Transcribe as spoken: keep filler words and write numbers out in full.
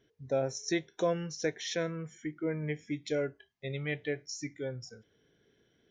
The sitcom section frequently featured animated sequences.